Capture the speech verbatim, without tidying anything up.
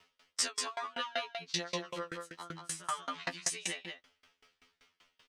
Tomorrow night, Gerald Verve's Unsung. Have you seen it?